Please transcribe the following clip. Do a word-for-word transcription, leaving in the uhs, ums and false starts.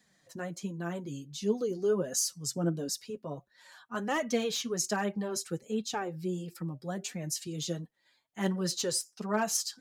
nineteen ninety, Julie Lewis was one of those people. On that day, she was diagnosed with H I V from a blood transfusion and was just thrust